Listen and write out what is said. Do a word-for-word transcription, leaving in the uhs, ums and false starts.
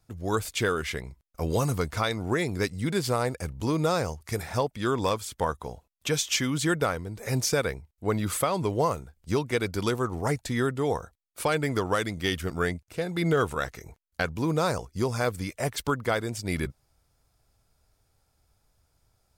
worth cherishing. A one-of-a-kind ring that you design at Blue Nile can help your love sparkle. Just choose your diamond and setting. When you've found the one, you'll get it delivered right to your door. Finding the right engagement ring can be nerve-wracking. At Blue Nile, you'll have the expert guidance needed.